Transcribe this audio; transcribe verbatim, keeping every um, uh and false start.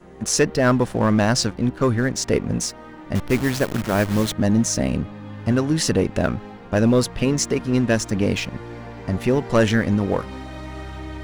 and sit down before a mass of incoherent statements and figures that would drive most men insane, and elucidate them by the most painstaking investigation, and feel pleasure in the work.